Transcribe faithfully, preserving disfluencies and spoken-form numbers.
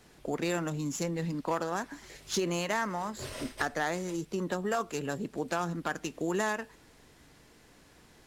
ocurrieron los incendios en Córdoba, generamos a través de distintos bloques, los diputados en particular,